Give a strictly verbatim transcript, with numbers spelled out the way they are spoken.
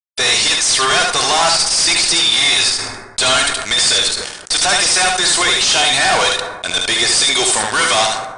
They're hits throughout the last sixty years. Don't miss it. To take us out this week, Shane Howard, and the biggest single from River,